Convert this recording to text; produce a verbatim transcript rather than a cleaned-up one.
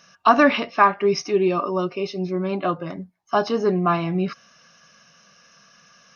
Other Hit Factory studio locations remained open, such as in Miami,